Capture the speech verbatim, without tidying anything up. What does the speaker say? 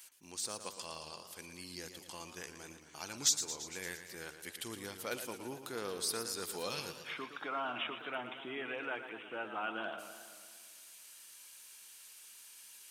مسابقة فنية تقام دائما على مستوى ولاية فيكتوريا، فألف مبروك أستاذ فؤاد. شكرا شكرا كثير لك أستاذ علاء.